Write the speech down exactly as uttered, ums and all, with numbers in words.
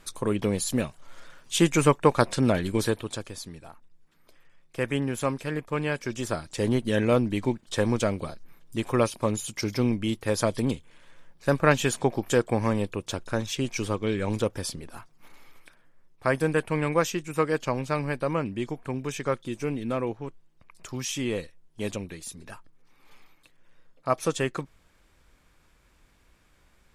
모스크로 이동했으며 시 주석도 같은 날 이곳에 도착했습니다. 게빈 뉴섬 캘리포니아 주지사, 제닛 옐런 미국 재무장관, 니콜라스 번스 주중 미 대사 등이 샌프란시스코 국제공항에 도착한 시 주석을 영접했습니다. 바이든 대통령과 시 주석의 정상회담은 미국 동부시각 기준 이날 오후 두 시에 예정돼 있습니다. 앞서 제이콥